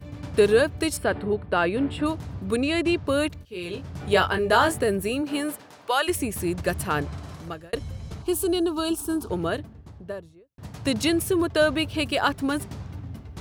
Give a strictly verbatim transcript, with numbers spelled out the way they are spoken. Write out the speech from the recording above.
تہٕ رٲبطٕچ سطحُک تعیُن چھُ بنیٲدی پٲٹھۍ کھیل یا انداز تنظیٖم ہنٛز پالیسی سۭتۍ گژھان مگر حصہٕ نِنہٕ وٲلۍ سٕنٛز عمر، درجہٕ تہٕ جنسہٕ مُطٲبق ہٮ۪کہِ اتھ منٛز۔